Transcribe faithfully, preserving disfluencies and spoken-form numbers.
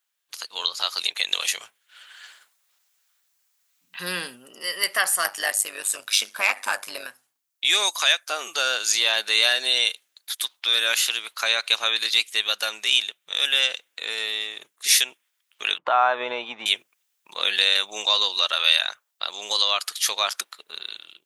Orada takılayım kendi başıma. Hmm, ne, ne tarz tatiller seviyorsun? Kışın kayak tatili mi? Yok, kayaktan da ziyade yani tutup da öyle aşırı bir kayak yapabilecek de bir adam değilim. Öyle e, kışın böyle dağ evine gideyim. Böyle bungalovlara veya yani bungalov artık çok artık e,